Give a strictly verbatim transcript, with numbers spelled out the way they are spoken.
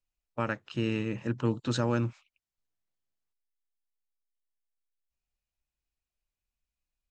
para que el producto sea bueno.